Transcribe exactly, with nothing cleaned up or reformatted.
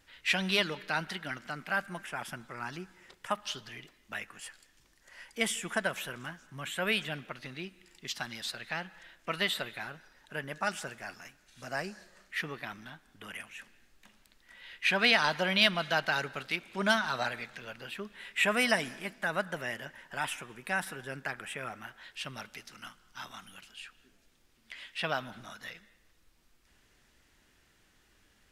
सङ्घीय लोकतान्त्रिक गणतन्त्रात्मक शासन प्रणाली थप सुदृढ भएको छ। यस सुखद अवसरमा म सबै जनप्रतिनिधि, स्थानीय सरकार, प्रदेश सरकार र नेपाल सरकारलाई बधाई, शुभकामना दोहोऱ्याउँछु। सबै आदरणीय मतदाताहरूप्रति पुनः आभार व्यक्त गर्दछु। सबैलाई एकताबद्ध भएर राष्ट्रको विकास र जनताको सेवामा समर्पित हुन आह्वान गर्दछु। सभामुख महोदय,